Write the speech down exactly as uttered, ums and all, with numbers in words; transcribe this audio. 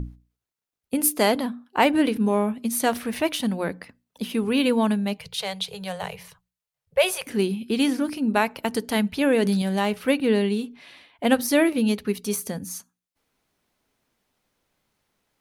Instead, I believe more in self-reflection work if you really want to make a change in your life. Basically, it is looking back at a time period in your life regularly and observing it with distance.